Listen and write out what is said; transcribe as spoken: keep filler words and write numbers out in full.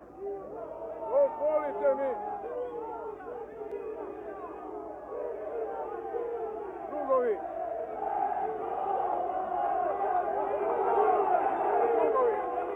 Dozvolite mi. Drugovi.